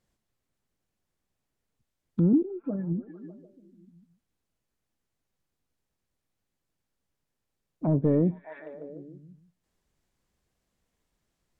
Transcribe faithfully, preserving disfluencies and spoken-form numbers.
Mm, bueno. Ok.